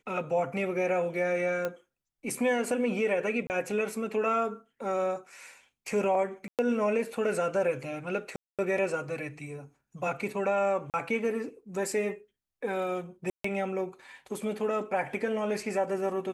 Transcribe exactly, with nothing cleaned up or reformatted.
Botany वगैरह हो गया, या इसमें असल में ये रहता है कि बैचलर्स में थोड़ा थ्योरेटिकल नॉलेज थोड़ा ज़्यादा रहता है, मतलब थ्योरी वगैरह ज़्यादा रहती है। बाकी थोड़ा, बाकी अगर वैसे अ, देखेंगे हम लोग, तो उसमें थोड़ा प्रैक्टिकल नॉलेज की ज़्यादा ज़रूरत